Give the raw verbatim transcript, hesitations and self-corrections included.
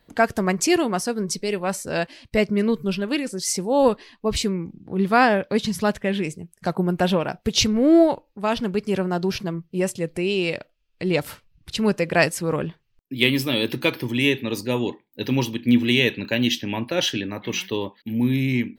как-то монтируем, особенно теперь у вас пять минут нужно вырезать всего. В общем, у Льва очень сладкая жизнь, как у монтажера. Почему важно быть неравнодушным, если ты лев? Почему это играет свою роль? Я не знаю, это как-то влияет на разговор. Это, может быть, не влияет на конечный монтаж или на то, что мы